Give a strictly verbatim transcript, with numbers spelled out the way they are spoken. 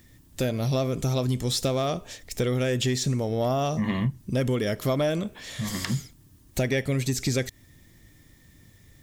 ten hlav, ta hlavní postava, kterou hraje Jason Momoa, mm-hmm. neboli Aquaman, mm-hmm. tak jak on vždycky zak...